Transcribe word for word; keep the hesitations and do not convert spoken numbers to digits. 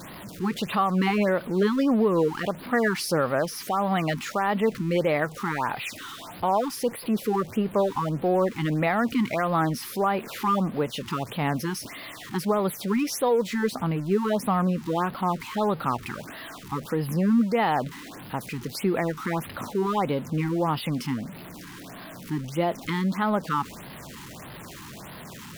Wichita Mayor Lily Wu at a prayer service following a tragic mid-air crash. All sixty-four people on board an American Airlines flight from Wichita, Kansas, as well as three soldiers on a U S Army Black Hawk helicopter, are presumed dead after the two aircraft collided near Washington. The jet and helicopter